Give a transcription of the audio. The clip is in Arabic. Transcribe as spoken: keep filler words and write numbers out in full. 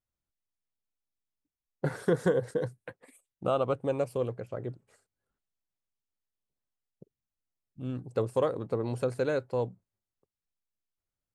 لا انا باتمان نفسه هو اللي ما كانش عاجبني. امم انت بتتفرج؟ طب المسلسلات طب؟